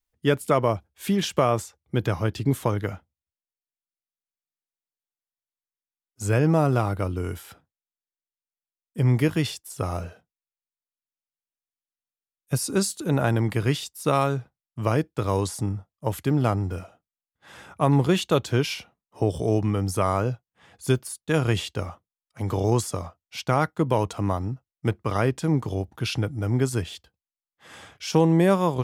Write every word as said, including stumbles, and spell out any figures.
Jetzt aber viel Spaß mit der heutigen Folge. Selma Lagerlöf im Gerichtssaal. Es ist in einem Gerichtssaal weit draußen auf dem Lande. Am Richtertisch, hoch oben im Saal, sitzt der Richter, ein großer, stark gebauter Mann mit breitem, grob geschnittenem Gesicht. Schon mehrere